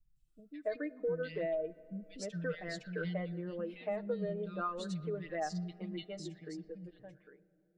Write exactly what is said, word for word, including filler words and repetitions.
Every quarter day, Mister Astor had nearly half a million dollars to invest in the industries of the country.